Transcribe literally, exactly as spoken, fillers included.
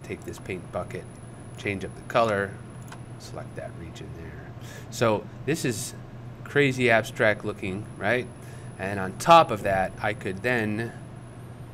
take this paint bucket, change up the color, select that region there. So this is crazy abstract looking, right? And on top of that, I could then